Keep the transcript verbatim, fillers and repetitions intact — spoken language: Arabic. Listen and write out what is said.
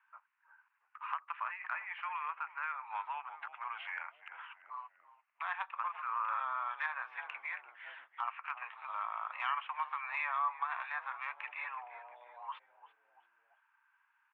حتى في اي اي شغل دلوقتي هتلاقي معظمه بالتكنولوجيا يعني. لا حتى خالص ليها تأثير كبير على فكرة يعني. انا بشوف مثلا ان هي ليها سلبيات كتير و